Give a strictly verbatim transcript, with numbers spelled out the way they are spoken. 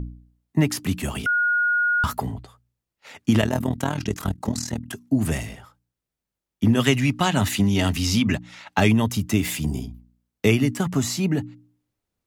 n'explique rien. Par contre, il a l'avantage d'être un concept ouvert. Il ne réduit pas l'infini invisible à une entité finie, et il est impossible